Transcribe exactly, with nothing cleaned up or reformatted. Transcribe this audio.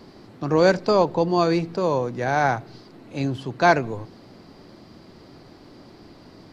Don Roberto, ¿cómo ha visto ya en su cargo